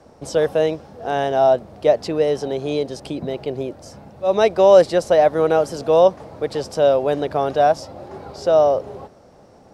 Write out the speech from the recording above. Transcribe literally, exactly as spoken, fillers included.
Surfing and uh, get two waves in a heat and just keep making heats. Well, my goal is just like everyone else's goal, which is to win the contest. So